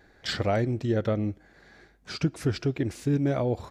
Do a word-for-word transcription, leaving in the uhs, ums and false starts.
schreien, die ja dann Stück für Stück in Filme auch